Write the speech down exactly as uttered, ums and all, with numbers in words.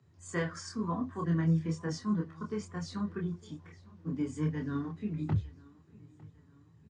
sert souvent pour des manifestations de protestation politique ou des événements publics.